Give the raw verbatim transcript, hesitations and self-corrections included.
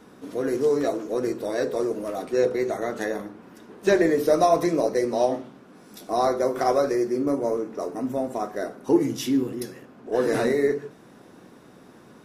我哋都有，我哋代一代用㗎啦，即係俾大家睇下。即係你哋上翻個天羅地網啊，有教咗你點樣個流感方法嘅，好原始喎呢樣嘢。我哋喺